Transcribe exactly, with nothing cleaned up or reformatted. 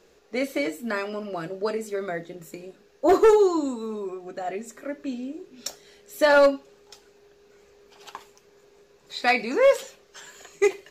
This is nine one one. What is your emergency? Ooh, that is creepy. So, should I do this?